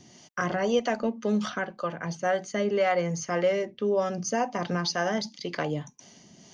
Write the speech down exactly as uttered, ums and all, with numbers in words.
Arraietako punk hardcore azaltzailearen zaletuontzat arnasa da Estricalla.